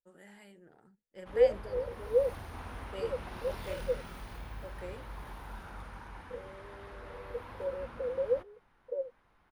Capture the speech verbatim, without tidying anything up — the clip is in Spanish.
Ay, no. Evento. B. Ok. Ok.